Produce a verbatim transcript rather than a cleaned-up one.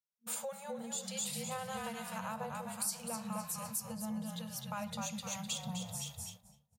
Euphonium entsteht ferner bei der Verarbeitung fossiler Harze, insbesondere des baltischen Bernsteins.